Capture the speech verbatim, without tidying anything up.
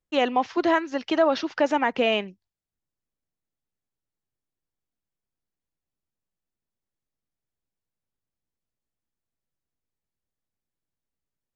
هي المفروض هنزل كده واشوف كذا مكان.